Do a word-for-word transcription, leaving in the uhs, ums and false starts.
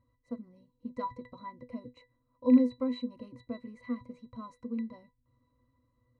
Suddenly, he darted behind the coach, almost brushing against Beverly's hat as he passed the window.